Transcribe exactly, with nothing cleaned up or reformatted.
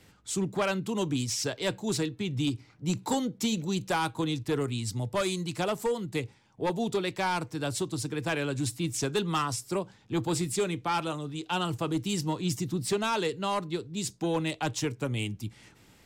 sul quarantuno bis e accusa il P D di contiguità con il terrorismo. Poi indica la fonte: ho avuto le carte dal sottosegretario alla giustizia Del Mastro, le opposizioni parlano di analfabetismo istituzionale, Nordio dispone accertamenti.